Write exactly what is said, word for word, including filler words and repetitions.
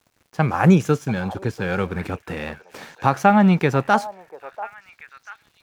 참 많이 있었으면 좋겠어요, 여러분의 곁에. 박상아 님께서 따숩